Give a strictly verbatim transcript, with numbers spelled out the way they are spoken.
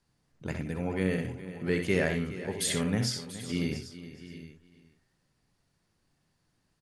La gente como que ve que hay opciones y